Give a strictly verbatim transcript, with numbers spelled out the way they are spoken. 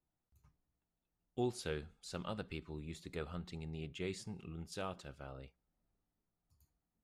Also, some other people used to go hunting in the adjacent Lunzjata valley.